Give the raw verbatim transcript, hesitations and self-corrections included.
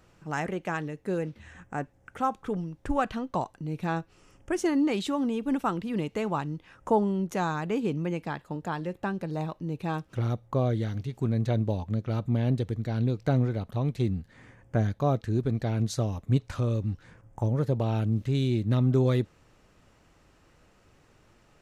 หลายรายการเหลือเกินครอบคลุมทั่วทั้งเกาะนะคะเพราะฉะนั้นในช่วงนี้เพื่อนฟังที่อยู่ในไต้หวันคงจะได้เห็นบรรยากาศของการเลือกตั้งกันแล้วนะคะครับก็อย่างที่คุณอัญชันบอกนะครับแม้จะเป็นการเลือกตั้งระดับท้องถิ่นแต่ก็ถือเป็นการสอบมิดเทอมของรัฐบาลที่นำโดย